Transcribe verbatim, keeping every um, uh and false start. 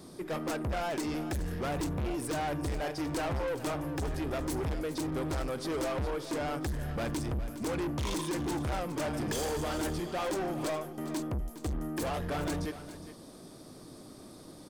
Kapantali balikiza tena chitahova kuti vakuleme chitokano chewawosha bati mulipize kukamba timova na chitahova wakana chitahova